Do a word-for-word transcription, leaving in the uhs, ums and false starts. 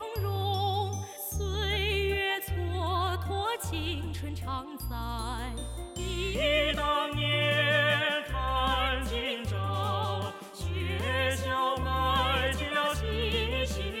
青春常在，忆当年看今朝，学校迈进了新时代。